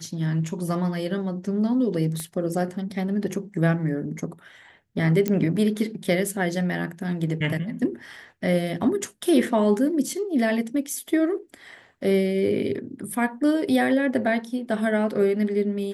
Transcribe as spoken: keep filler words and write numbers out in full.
için yani çok zaman ayıramadığımdan dolayı bu spora zaten kendime de çok güvenmiyorum çok. Yani dediğim gibi bir iki kere sadece meraktan Hı gidip hı. denedim. Ee, ama çok keyif aldığım için ilerletmek istiyorum. Ee, farklı yerlerde belki daha rahat öğrenebilir miyim?